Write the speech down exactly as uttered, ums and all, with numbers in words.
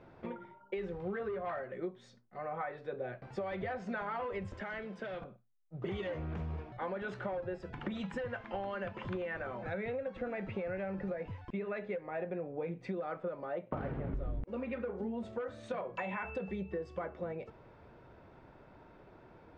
is really hard. Oops, I don't know how I just did that. So I guess now it's time to beat it. I'm gonna just call this beaten on a piano. I think I'm gonna turn my piano down because I feel like it might have been way too loud for the mic, but I can't tell. Let me give the rules first. So I have to beat this by playing